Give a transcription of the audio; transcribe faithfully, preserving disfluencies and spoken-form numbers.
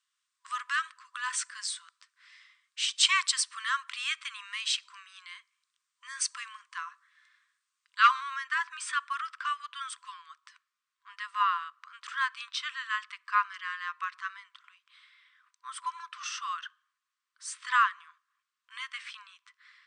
Vorbeam cu glas căzut și ceea ce spuneam prietenii mei și cu mine ne înspăimânta. La un moment dat mi s-a părut că aud un zgomot, undeva într-una din celelalte camere ale apartamentului. Un zgomot ușor, straniu, nedefinit.